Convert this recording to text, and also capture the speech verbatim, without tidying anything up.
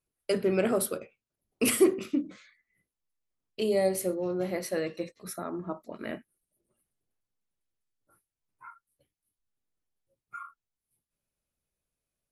El primero es Josué. Y el segundo es ese de qué excusa vamos a poner.